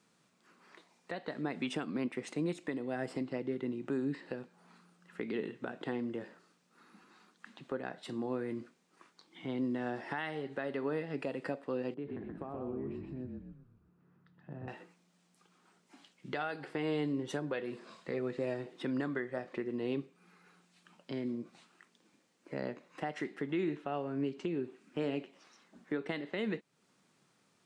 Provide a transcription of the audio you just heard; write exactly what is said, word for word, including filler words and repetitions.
Thought that might be something interesting. It's been a while since I did any booze, so I figured it was about time to to put out some more. And and uh, hi, by the way, I got a couple of I did followers. Uh, dog fan somebody. There was uh, some numbers after the name, and uh, Patrick Purdue following me too. Hey, I feel kind of famous.